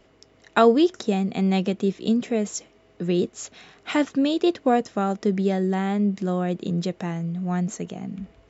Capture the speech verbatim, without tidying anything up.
A weak yen and negative interest rates have made it worthwhile to be a landlord in Japan once again.